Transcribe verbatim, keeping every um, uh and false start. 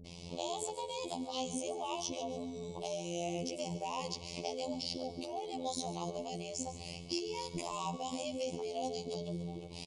Nossa, Caneca, mas eu acho que é, um, é de verdade, ela é um estrutura emocional da Vanessa que acaba reverberando em todo mundo.